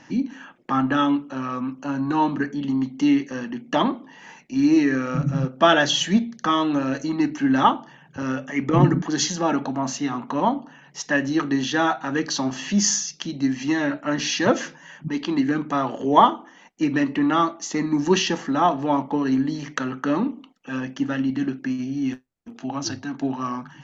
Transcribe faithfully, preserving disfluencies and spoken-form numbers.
pendant euh, un nombre illimité euh, de temps. Et euh, euh, par la suite, quand euh, il n'est plus là, euh, eh ben, le processus va recommencer encore, c'est-à-dire déjà avec son fils qui devient un chef, mais qui ne devient pas roi. Et maintenant, ces nouveaux chefs-là vont encore élire quelqu'un euh, qui va leader le pays pour un certain, pour, euh,